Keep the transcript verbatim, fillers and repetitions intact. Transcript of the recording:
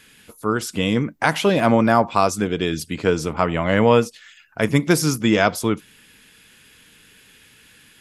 first game. Actually, I'm now positive it is because of how young I was. I think this is the absolute